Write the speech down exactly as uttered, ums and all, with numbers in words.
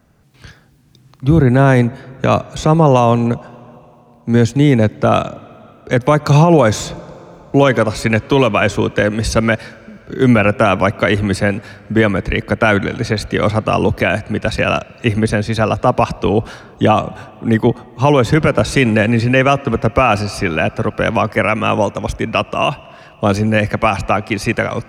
Juuri näin. Ja samalla on myös niin, että, että vaikka haluaisi loikata sinne tulevaisuuteen, missä me ymmärretään vaikka ihmisen biometriikka täydellisesti ja osataan lukea, että mitä siellä ihmisen sisällä tapahtuu ja niin kuin haluaisi hypätä sinne, niin sinne ei välttämättä pääse silleen, että rupeaa vaan keräämään valtavasti dataa, vaan sinne ehkä päästäänkin sitä